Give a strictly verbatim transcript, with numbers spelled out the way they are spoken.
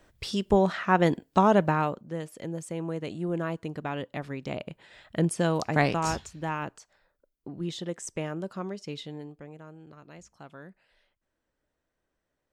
people haven't thought about this in the same way that you and I think about it every day. And so I right. thought that we should expand the conversation and bring it on Not Nice Clever.